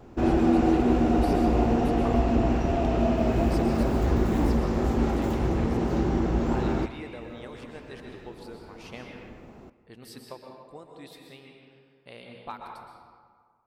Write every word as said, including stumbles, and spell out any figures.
Eles não se tocam quanto isso tem é, impacto